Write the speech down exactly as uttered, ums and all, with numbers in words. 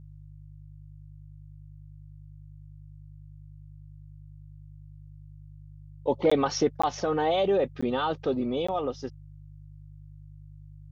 Ok, ma se passa un aereo è più in alto di me o allo stesso